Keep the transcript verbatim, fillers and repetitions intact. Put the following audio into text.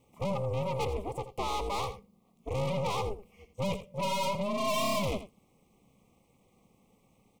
พรุ่งนี้ไม่ถึงราชการนะ